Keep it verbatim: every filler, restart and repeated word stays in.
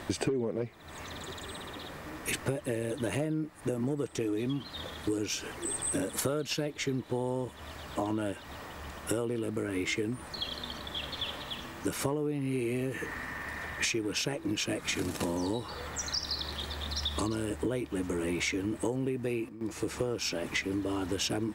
There's two, weren't they? Uh, the hen, the mother to him, was uh, third section paw on a early liberation. The following year she was second section paw on a late liberation, only beaten for first section by the seventh